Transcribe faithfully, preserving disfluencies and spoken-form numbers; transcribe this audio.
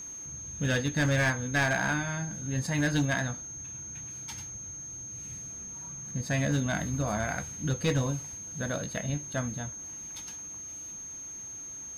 Bây giờ chiếc camera của chúng ta đã, đèn xanh đã dừng lại rồi. Đèn xanh đã dừng lại, chứng tỏ đã được kết nối. Ra đợi chạy hết một trăm phần trăm.